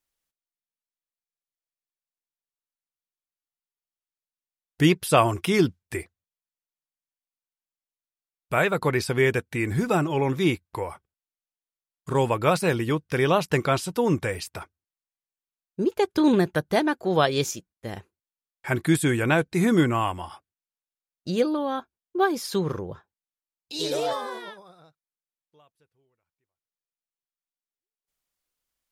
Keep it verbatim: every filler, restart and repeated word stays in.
Pipsa on kiltti. Päiväkodissa vietettiin hyvän olon viikkoa. Rouva Gaselli jutteli lasten kanssa tunteista. Mitä tunnetta tämä kuva esittää? Hän kysyi ja näytti hymynaamaa. Iloa vai surua? Iloa!